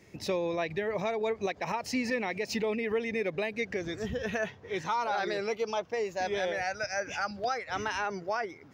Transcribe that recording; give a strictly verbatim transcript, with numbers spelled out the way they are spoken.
So like there, how what like the hot season, I guess you don't need really need a blanket because it's it's hot out I mean, here. Look at my face. I, yeah. I mean, I, I, I'm white. I'm I'm white.